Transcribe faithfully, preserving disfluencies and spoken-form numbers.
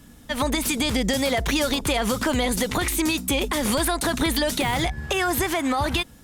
Nous avons décidé de donner la priorité à vos commerces de proximité, à vos entreprises locales et aux événements organisés.